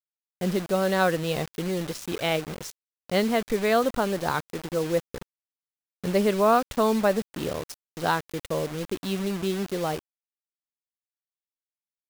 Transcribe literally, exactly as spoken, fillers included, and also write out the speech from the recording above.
and had gone out in the afternoon to see Agnes, and had prevailed upon the doctor to go with her. When they had walked home by the fields, the doctor told me, the evening being delightful.